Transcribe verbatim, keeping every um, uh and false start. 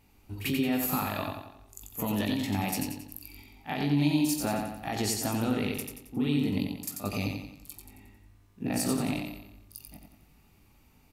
P D F file from the internet. I didn't need it, but I just downloaded it, reading it. Okay, let's open it.